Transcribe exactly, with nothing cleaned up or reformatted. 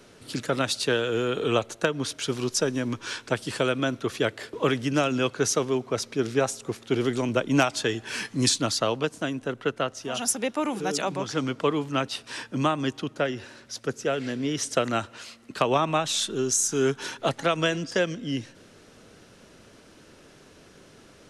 Kilkanaście lat temu z przywróceniem takich elementów jak oryginalny okresowy układ pierwiastków, który wygląda inaczej niż nasza obecna interpretacja. Można sobie porównać obok. Możemy porównać. Mamy tutaj specjalne miejsca na kałamarz z atramentem i